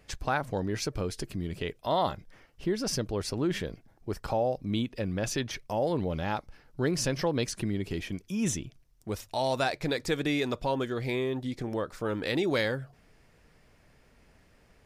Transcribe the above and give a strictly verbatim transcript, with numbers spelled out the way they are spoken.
platform you're supposed to communicate on. Here's a simpler solution. With Call, Meet, and Message all in one app, RingCentral makes communication easy. With all that connectivity in the palm of your hand, you can work from anywhere.